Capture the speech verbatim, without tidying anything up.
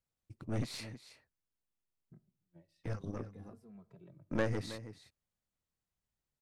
ماشي. ماشي، يلا. هجهز وما اكلمك. ماشي.